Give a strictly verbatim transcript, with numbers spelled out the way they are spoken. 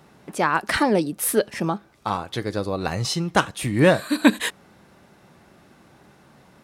家看了一次什么啊？这个叫做兰心大剧院。